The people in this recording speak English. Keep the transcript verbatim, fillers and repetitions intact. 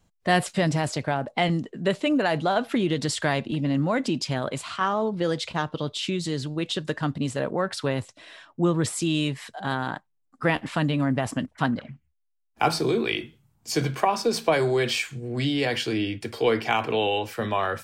That's fantastic, Rob. And the thing that I'd love for you to describe even in more detail is how Village Capital chooses which of the companies that it works with will receive uh, grant funding or investment funding. Absolutely. So the process by which we actually deploy capital from our